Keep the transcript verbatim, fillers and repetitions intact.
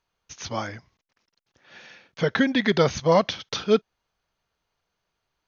zwei. Verkündige das Wort, tritt